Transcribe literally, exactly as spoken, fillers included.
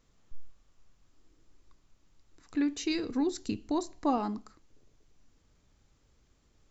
включи русский пост панк